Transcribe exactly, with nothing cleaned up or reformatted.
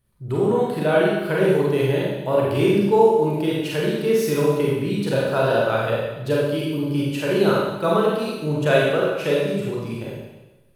दोनों खिलाड़ी खड़े होते हैं और गेंद को उनके छड़ी के सिरों के बीच रखा जाता है जबकि उनकी छड़ियाँ कमर की ऊंचाई पर क्षैतिज होती हैं।